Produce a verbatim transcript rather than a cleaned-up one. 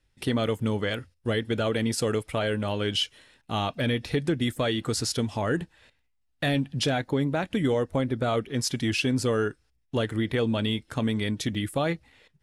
came out of nowhere, right? Without any sort of prior knowledge. Uh, and it hit the DeFi ecosystem hard. And Jack, going back to your point about institutions or like retail money coming into DeFi,